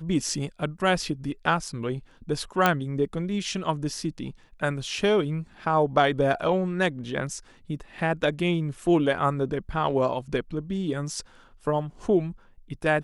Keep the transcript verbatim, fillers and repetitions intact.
Bisi addressed the assembly, describing the condition of the city and showing how by their own negligence it had again fallen under the power of the plebeians, from whom it had